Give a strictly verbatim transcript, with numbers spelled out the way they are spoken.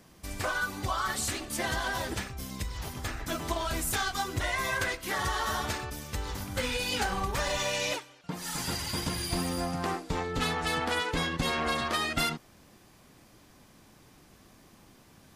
From Washington, the voice of America, V O A.